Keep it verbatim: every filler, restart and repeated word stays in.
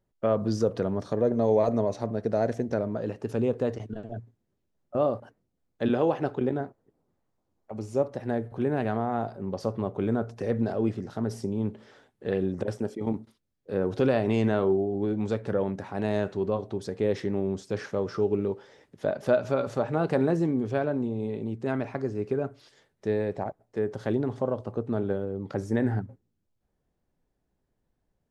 اه بالظبط، لما اتخرجنا وقعدنا مع اصحابنا كده، عارف انت لما الاحتفاليه بتاعت احنا. اه اللي هو احنا كلنا، بالظبط احنا كلنا يا جماعه انبسطنا، كلنا تعبنا قوي في الخمس سنين اللي درسنا فيهم. آه، وطلع عينينا ومذاكره وامتحانات وضغط وسكاشن ومستشفى وشغل و- ف- ف- ف- فاحنا كان لازم فعلا ن- ن- نعمل حاجه زي كده، ت- تع- ت- تخلينا نفرغ طاقتنا اللي مخزنينها.